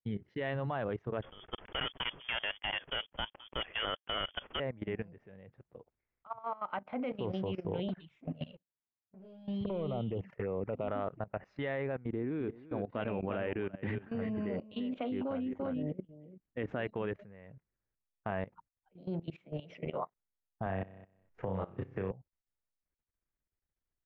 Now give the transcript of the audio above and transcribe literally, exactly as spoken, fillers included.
に試合の前は忙しい。試合見れるんですよね、ちょっと。ああ、テレビ見れるのいいですね。そうなんですよ。だから、なんか試合が見れる、しかもお金ももらえるっていう感じで。いい、最高ですね。え、最高ですね。はい。いいですね、それは。はい。そうなんですよ。